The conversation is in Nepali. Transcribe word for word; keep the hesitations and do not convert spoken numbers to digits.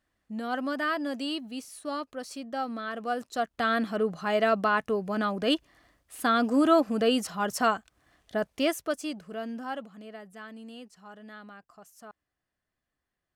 नर्मदा नदी विश्व प्रसिद्ध मार्बल चट्टानहरू भएर बाटो बनाउँदै साँघुरो हुँदै झर्छ र त्यसपछि धुन्धर भनेर जानिने झरनामा खस्छ।